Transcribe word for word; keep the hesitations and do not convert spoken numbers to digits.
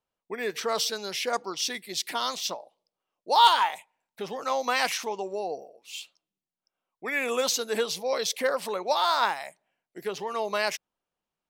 We need to trust in the shepherd, seek his counsel. Why? Because we're no match for the wolves. We need to listen to his voice carefully. Why? Because we're no match.